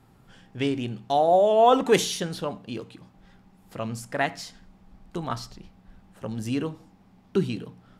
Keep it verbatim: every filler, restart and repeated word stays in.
wherein all questions from E O Q, from scratch to mastery, from zero to hero,